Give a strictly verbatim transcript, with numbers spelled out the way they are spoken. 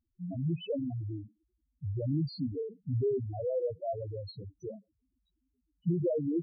ಮನುಷ್ಯನಾಗಿ ಜನಿಸಿದೆ. ಇದು ನವಯವತಾರದ ಸತ್ಯ. ಹೀಗಾಗಿ